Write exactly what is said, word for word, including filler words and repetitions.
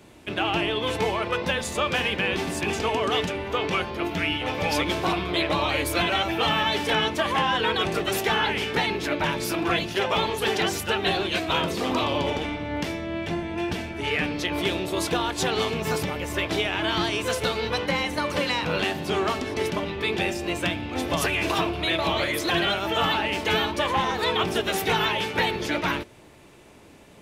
And I lose more, but there's so many meds in store. I'll do the work of three or four. Singing pumpy boys, let her fly down to hell and up to the sky. Bend your backs and break your bones with just a million miles from home. The engine fumes will scorch your lungs, the smog is thick, your eyes are stung, but there's no clear left to run. This pumping business ain't much fun. Singing pumpy boys, let her fly down to hell and up to the sky. Bend your back.